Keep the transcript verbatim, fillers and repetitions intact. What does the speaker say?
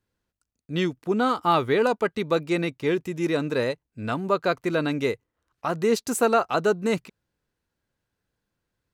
ನೀವ್ ಪುನಾ ಆ ವೇಳಾಪಟ್ಟಿ ಬಗ್ಗೆನೇ ಕೇಳ್ತಿದೀರಿ ಅಂದ್ರೆ ನಂಬಕ್ಕಾಗ್ತಿಲ್ಲ ನಂಗೆ! ಅದೆಷ್ಟ್ ಸಲ ಅದದ್ನೇ ಕೇಳ್ತಿವಿ.